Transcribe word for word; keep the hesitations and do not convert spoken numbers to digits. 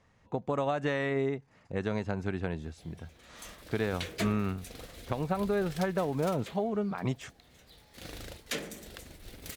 꽃 보러 가재. 애정의 잔소리 전해주셨습니다. 그래요. 음, 경상도에서 살다 오면 서울은 많이 춥.